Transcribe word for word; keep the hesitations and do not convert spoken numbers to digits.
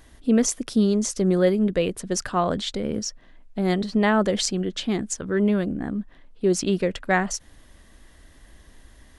He missed the keen, stimulating debates of his college days, and now there seemed a chance of renewing them. He was eager to grasp.